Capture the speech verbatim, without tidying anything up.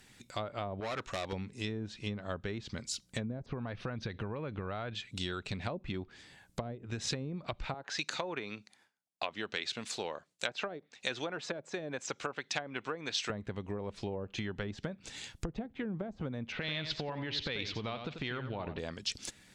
uh, uh, water problem is in our basements. And that's where my friends at Gorilla Garage Gear can help you by the same epoxy coating of your basement floor. That's right. As winter sets in, it's the perfect time to bring the strength of a Gorilla floor to your basement. Protect your investment and transform, transform your space without the fear of water damage.